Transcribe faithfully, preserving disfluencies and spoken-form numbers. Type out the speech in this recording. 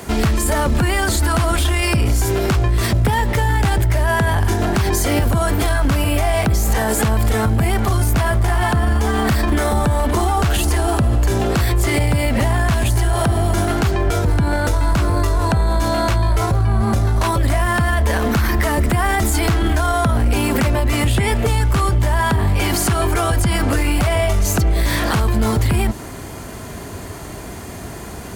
Забыл, что жизнь так коротка. Сегодня мы есть, а завтра мы пустота. Но Бог ждет, тебя ждет. Он рядом, когда темно, и время бежит никуда, и все вроде бы есть, а внутри